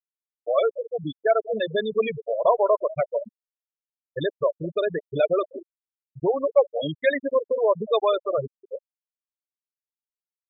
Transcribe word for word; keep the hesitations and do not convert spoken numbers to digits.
ବୟସକୁ ବିଚାରକୁ ନେବେନି ବୋଲି ବଡ଼ ବଡ଼ କଥା କହନ୍ତି, ହେଲେ ପ୍ରକୃତରେ ଦେଖିଲା ବେଳକୁ ଯୋଉ ଲୋକ ପଇଁଚାଳିଶ ବର୍ଷରୁ ଅଧିକ ବୟସ ରହିଥିବ